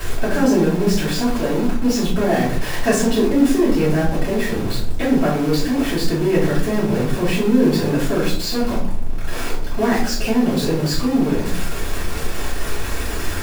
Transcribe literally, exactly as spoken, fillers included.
A cousin of Mister Suckling, Missus Bragg, has such an infinity of applications. Everybody was anxious to be in her family, for she moves in the first circle. Wax candles in the school room.